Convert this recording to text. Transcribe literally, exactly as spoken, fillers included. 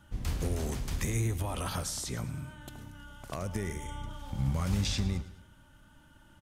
ఓ దేవ రహస్యం, అదే మనిషిని